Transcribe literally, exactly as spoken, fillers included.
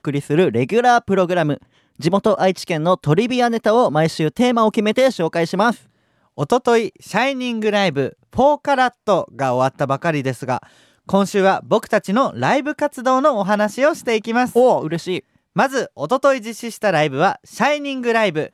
送りするレギュラープログラム。地元愛知県のトリビアネタを毎週テーマを決めて紹介します。おとといシャイニングライブフォーカラットが終わったばかりですが、今週は僕たちのライブ活動のお話をしていきます。おー、嬉しい。まずおととい実施したライブはシャイニングライブ